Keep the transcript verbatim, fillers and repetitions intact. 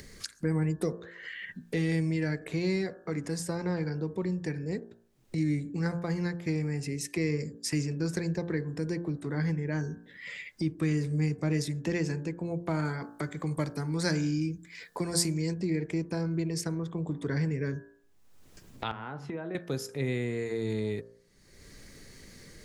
Ve, manito, eh, mira que ahorita estaba navegando por internet y vi una página que me decís que seiscientas treinta preguntas de cultura general y pues me pareció interesante como para que compartamos ahí conocimiento y ver qué tan bien estamos con cultura general. Ah, sí, dale, pues eh,